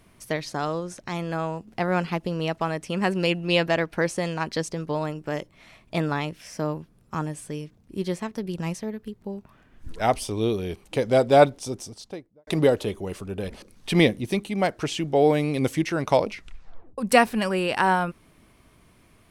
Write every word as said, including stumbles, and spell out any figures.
themselves. I know everyone hyping me up on the team has made me a better person, not just in bowling, but in life. So honestly, you just have to be nicer to people. Absolutely. Okay, that that's let's, let's take that can be our takeaway for today. Tamia, you think you might pursue bowling in the future in college? Oh, definitely. Um,